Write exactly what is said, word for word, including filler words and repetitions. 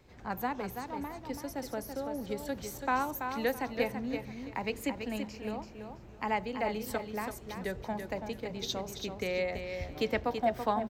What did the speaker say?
en disant, bien, c'est normal que ça, ça soit ça, ou il y a ça qui se passe. Puis là, ça a permis, avec ces plaintes-là, à la ville d'aller sur place puis de constater qu'il y a des choses qui étaient, qui étaient pas conformes